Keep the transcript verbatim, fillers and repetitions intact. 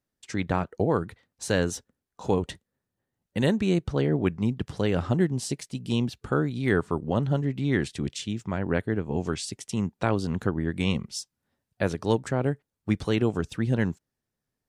history dot org says, quote, an N B A player would need to play one hundred sixty games per year for one hundred years to achieve my record of over sixteen thousand career games. As a Globetrotter, we played over three hundred